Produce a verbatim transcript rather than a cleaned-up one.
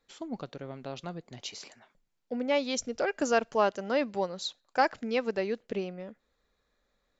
сумму, которая вам должна быть начислена. У меня есть не только зарплата, но и бонус. Как мне выдают премию?